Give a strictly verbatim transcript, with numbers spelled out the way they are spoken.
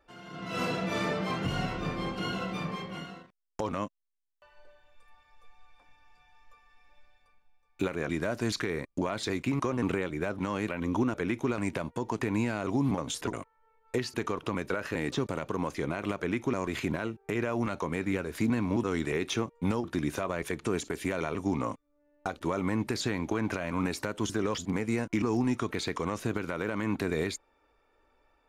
¿O no? La realidad es que, Huasei King Kong en realidad no era ninguna película ni tampoco tenía algún monstruo. Este cortometraje hecho para promocionar la película original, era una comedia de cine mudo y de hecho, no utilizaba efecto especial alguno. Actualmente se encuentra en un estatus de Lost Media y lo único que se conoce verdaderamente de este